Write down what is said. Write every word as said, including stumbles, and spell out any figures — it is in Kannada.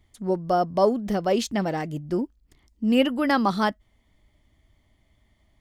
ಒಬ್ಬ ಬೌದ್ಧ ವೈಷ್ಣವರಾಗಿದ್ದು, ನಿರ್ಗುಣ ಮಹಾತ್ಮ